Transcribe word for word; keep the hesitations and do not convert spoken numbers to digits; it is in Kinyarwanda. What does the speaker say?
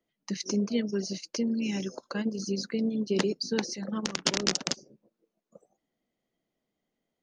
Dufite indirimbo zifite umwihariko kandi zizwi n'ingeri zose nk'amagorwa